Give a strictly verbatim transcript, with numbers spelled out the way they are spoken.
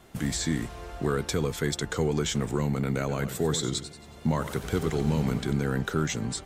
B C, where Attila faced a coalition of Roman and allied forces, marked a pivotal moment in their incursions.